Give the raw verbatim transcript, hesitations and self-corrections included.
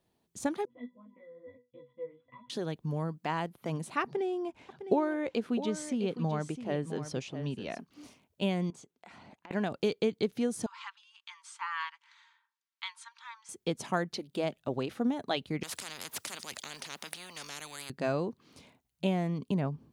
Sometimes I wonder if there's actually like more bad things happening, or if we just see it more because of social media. And I don't know, it, it, it feels so heavy and sad. And sometimes it's hard to get away from it. Like you're just kind of, it's kind of like on top of you no matter where you go. And, you know,